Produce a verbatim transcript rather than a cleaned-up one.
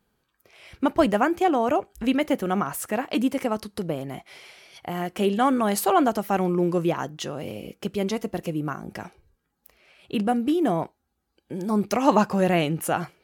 Ma poi davanti a loro vi mettete una maschera e dite che va tutto bene, eh, che il nonno è solo andato a fare un lungo viaggio e che piangete perché vi manca. Il bambino non trova coerenza